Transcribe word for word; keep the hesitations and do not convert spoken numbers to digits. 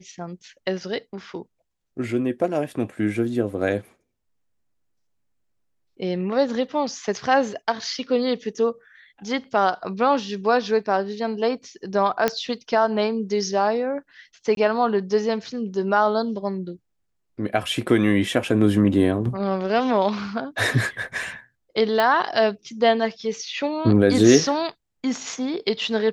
Sainte. Est-ce vrai ou faux? Je n'ai pas la ref non plus, je veux dire vrai. Et mauvaise réponse. Cette phrase archi connue est plutôt dite par Blanche Dubois, jouée par Vivian Leigh dans A Streetcar Named Desire. C'est également le deuxième film de Marlon Brando. Mais archi connu, il cherche à nous humilier, hein. Euh, vraiment. Et là, euh, petite dernière question. Ils Vas-y. sont ici est une